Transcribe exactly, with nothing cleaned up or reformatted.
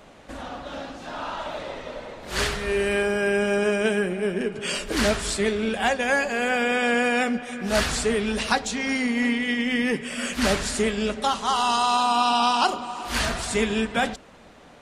نفس الألم نفس الحكي نفس القهر نفس البج